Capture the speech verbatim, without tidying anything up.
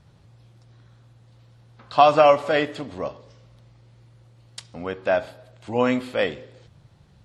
Cause our faith to grow. And with that growing faith,